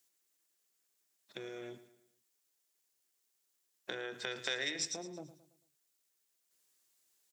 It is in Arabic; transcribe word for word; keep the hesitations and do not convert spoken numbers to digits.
آآ آآ ت ت إيه استنى.